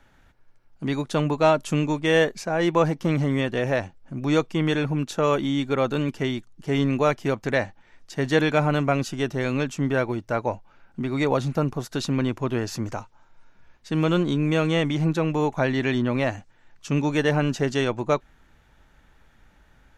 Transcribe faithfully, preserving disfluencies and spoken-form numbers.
미국 정부가 중국의 사이버 해킹 행위에 대해 무역 기밀을 훔쳐 이익을 얻은 개인과 기업들에 제재를 가하는 방식의 대응을 준비하고 있다고 미국의 워싱턴 포스트 신문이 보도했습니다. 신문은 익명의 미 행정부 관리를 인용해 중국에 대한 제재 여부가